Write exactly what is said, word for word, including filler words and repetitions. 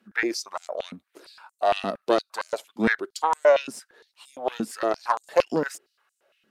base of that one. Uh, but as for Gleyber Torres, he was uh, held hitless